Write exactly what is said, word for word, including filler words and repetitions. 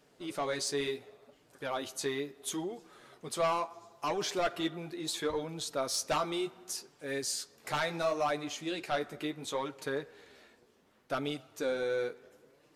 I V S C-Bereich C zu. Und zwar ausschlaggebend ist für uns, dass damit es keinerlei Schwierigkeiten geben sollte, damit äh,